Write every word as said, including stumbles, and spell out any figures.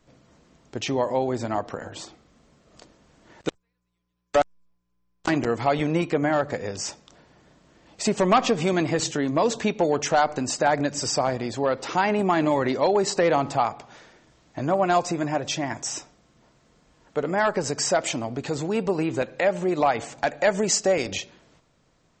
but you are always in our prayers. The reminder of how unique America is. You see, for much of human history, most people were trapped in stagnant societies where a tiny minority always stayed on top and no one else even had a chance. But America is exceptional because we believe that every life, at every stage,